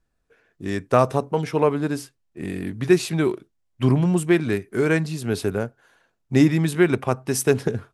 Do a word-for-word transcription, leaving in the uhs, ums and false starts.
E, daha tatmamış olabiliriz. E, bir de şimdi durumumuz belli. Öğrenciyiz mesela. Ne yediğimiz belli. Patatesten